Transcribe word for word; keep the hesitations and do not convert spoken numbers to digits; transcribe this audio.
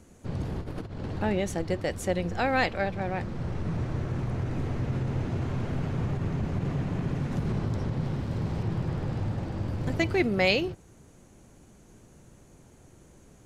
Oh yes, I did that settings. All right, all right, right, right. I think we may